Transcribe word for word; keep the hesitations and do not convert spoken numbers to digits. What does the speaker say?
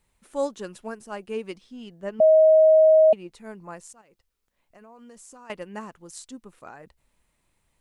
Fulgence, whence I gave it heed, then lady turned my sight, and on this side and that was stupefied.